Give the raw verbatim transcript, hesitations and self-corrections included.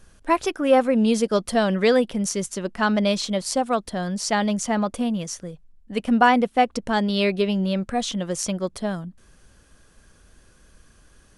Practically every musical tone really consists of a combination of several tones sounding simultaneously, the combined effect upon the ear giving the impression of a single tone.